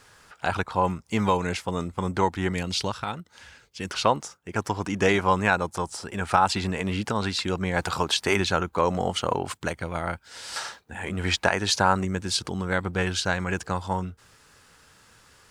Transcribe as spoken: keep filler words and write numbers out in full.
eigenlijk gewoon inwoners van een, van een dorp hiermee aan de slag gaan. Dat is interessant. Ik had toch het idee van ja, dat, dat innovaties in de energietransitie wat meer uit de grote steden zouden komen of zo. Of plekken waar nou, universiteiten staan die met dit soort onderwerpen bezig zijn. Maar dit kan gewoon